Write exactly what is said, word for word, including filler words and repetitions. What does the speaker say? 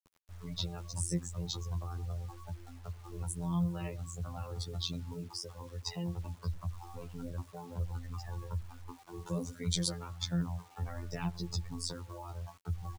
reaching up to six inches in body length. Its long legs allow it to achieve leaps of over ten feet, making it a formidable contender. Both creatures are nocturnal and are adapted to conserve water.